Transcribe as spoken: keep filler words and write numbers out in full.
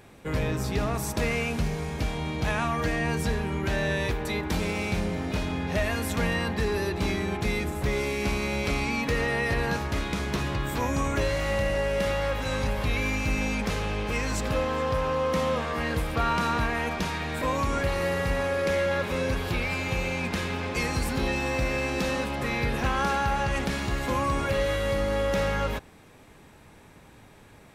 Where is your sting? Our resurrected King has rendered you defeated. Forever He is glorified. Forever He is lifted high. Forever.